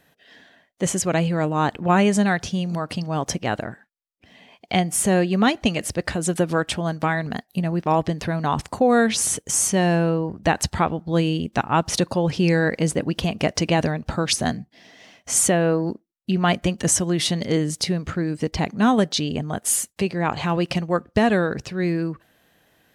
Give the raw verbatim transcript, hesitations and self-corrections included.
This is what I hear a lot. Why isn't our team working well together? And so you might think it's because of the virtual environment. You know, we've all been thrown off course. So that's probably the obstacle here, is that we can't get together in person. So you might think the solution is to improve the technology and let's figure out how we can work better through